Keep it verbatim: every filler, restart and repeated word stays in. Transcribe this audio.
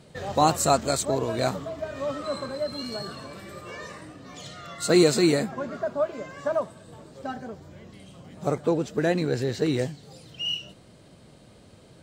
पाँच सात का स्कोर हो गया। सही है, सही है, फर्क तो कुछ पड़ा नहीं वैसे, सही है।